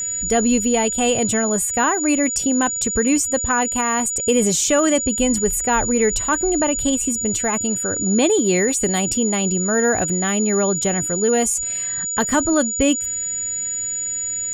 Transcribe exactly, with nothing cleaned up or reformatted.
W V I K and journalist Scott Reeder team up to produce the podcast. It is a show that begins with Scott Reeder talking about a case he's been tracking for many years, the nineteen ninety murder of nine-year-old Jennifer Lewis. A couple of big